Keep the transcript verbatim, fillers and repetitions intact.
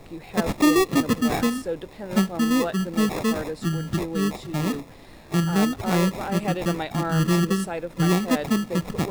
you have been in the past. So depending upon what the makeup artists were doing to you. Um, I, I had it on my arms and the side of my head. They put